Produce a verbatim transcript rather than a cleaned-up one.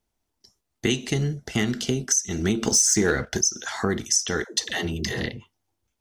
Bacon, pancakes, and maple syrup is a hearty start to any day.